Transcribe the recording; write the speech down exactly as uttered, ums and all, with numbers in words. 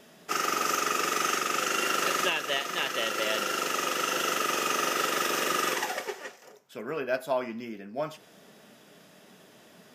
It's not that, not that bad. So really, that's all you need. And once